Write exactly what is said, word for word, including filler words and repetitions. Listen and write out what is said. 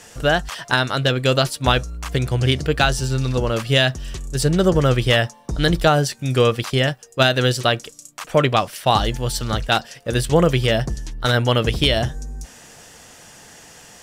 there. Um, and there we go. That's my thing completed. But guys, there's another one over here. There's another one over here. And then you guys can go over here where there is like probably about five or something like that. Yeah, there's one over here and then one over here.